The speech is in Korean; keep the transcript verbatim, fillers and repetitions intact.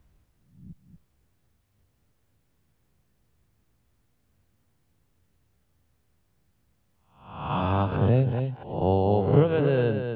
아, 그래? 그래? 어, 그러면은